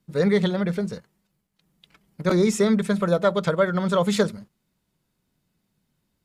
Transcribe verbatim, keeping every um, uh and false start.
Friend के खेलने में डिफरेंस है, तो यही सेम डिफरेंस पड़ जाता है आपको थर्ड पार्टी टूर्नामेंट्स और ऑफिशियल्स में।